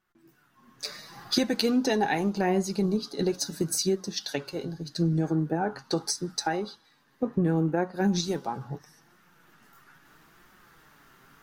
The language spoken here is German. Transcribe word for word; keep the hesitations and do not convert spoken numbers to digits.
Hier beginnt eine eingleisige, nicht elektrifizierte Strecke in Richtung Nürnberg, Dutzenteich und Nürnberg Rangierbahnhof.